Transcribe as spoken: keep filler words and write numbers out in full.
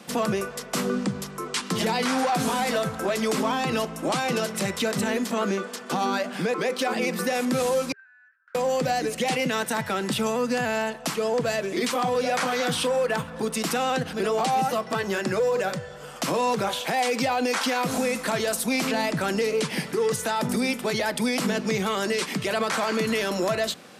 for me. Yeah, you a pilot when you wind up, why not take your time for me? Alright, make, make your hips them roll. Yo, baby, it's getting out of control, girl. Yo, baby, if I hold you up on your shoulder, put it on, me know what it's up and you know that. Oh gosh, hey girl, me can't quit, cause you're sweet like honey. Don't stop, do it, when you do it, make me honey. Get up and call me name, what a sh